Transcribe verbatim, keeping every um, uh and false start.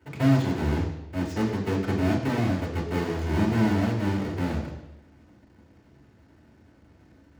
The council group had said that they could not deny that there was legal alignment of land.